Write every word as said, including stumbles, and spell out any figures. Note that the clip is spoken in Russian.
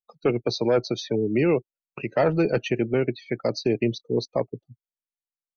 который посылается всему миру при каждой очередной ратификации Римского статута.